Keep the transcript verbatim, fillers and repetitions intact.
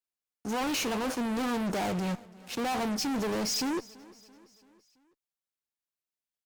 Ẓriɣ celɣef-nni n Dda Ɛli, cclaɣem d timedwasin.